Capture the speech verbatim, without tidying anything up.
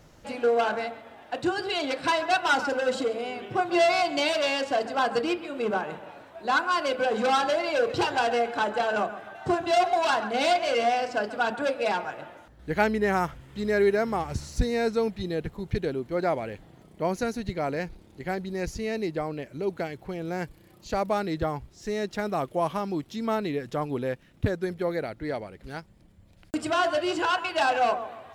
ဒီလိုပါပဲအထူးသဖြင့်ရခိုင်ဘက်မှာဆိုလို့ရှိရင်ဖွံ့ဖြိုးရေးနည်းတယ်ဆိုတော့ကျွန်မသတိပြုမိပါတယ်လမ်းကနေပြီးတော့ရွာလေးတွေကိုဖြတ်လာတဲ့အခါကျတော့ဖွံ့ဖြိုးမှုကနည်းနေတယ်ဆိုတော့ကျွန်မတွေ့ခဲ့ရပါတယ်ရခိုင်ပြည်နယ်ဟာပြည်နယ်တွေထဲမှာအဆင်းရဲဆုံးပြည်နယ်တစ်ခုဖြစ်တယ်လို့ပြောကြပါတယ်ဒေါ်ဆန်းစုကြည်ကလည်းရခိုင်ပြည်နယ်ဆင်းရဲနေကြောင်းနဲ့အလောက်ကန်အခွင့်အလမ်းရှားပါနေကြောင်းဆင်းရဲချမ်းသာကွာဟမှုကြီးမားနေတဲ့အကြောင်းကိုလည်းထည့်သွင်းပြောခဲ့တာတွေ့ရပါတယ်ခင်ဗျာကျွန်မသတိထားမိတာတော့